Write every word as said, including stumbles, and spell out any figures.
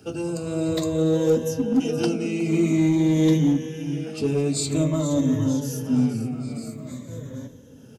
میدونی که عشق من هستی